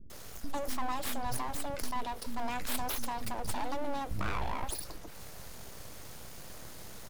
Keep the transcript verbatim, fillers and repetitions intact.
Information is also included for Maxim's Circle to eliminate barriers.